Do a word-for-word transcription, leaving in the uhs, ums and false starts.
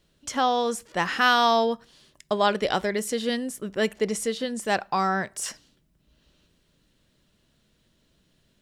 details, the how, a lot of the other decisions, like the decisions that aren't